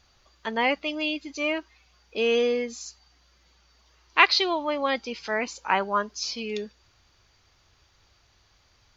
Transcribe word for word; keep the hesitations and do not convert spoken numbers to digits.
another thing we need to do is, actually what we want to do first, I want to